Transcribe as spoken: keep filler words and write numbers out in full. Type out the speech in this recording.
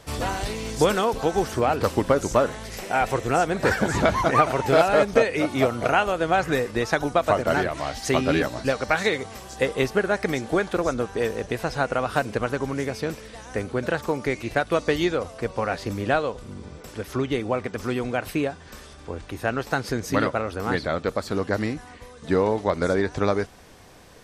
Bueno, poco usual. Esto es culpa de tu padre. Afortunadamente, afortunadamente y, y honrado además de, de esa culpa paternal. Faltaría más, sí, faltaría más. Lo que pasa es que eh, es verdad que me encuentro cuando eh, empiezas a trabajar en temas de comunicación, te encuentras con que quizá tu apellido, que por asimilado te fluye igual que te fluye un García, pues quizá no es tan sencillo bueno, para los demás. Mientras no te pase lo que a mí, yo cuando era director de la B